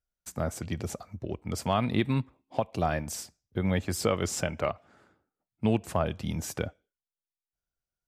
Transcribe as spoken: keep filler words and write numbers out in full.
Dienstleister, die das anboten. Das waren eben Hotlines, irgendwelche Service Center, Notfalldienste.